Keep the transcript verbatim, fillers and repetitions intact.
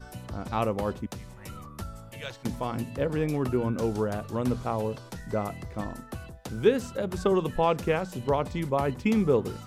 uh, out of R T P Radio. You guys can find everything we're doing over at run the power dot com. This episode of the podcast is brought to you by Team Builder.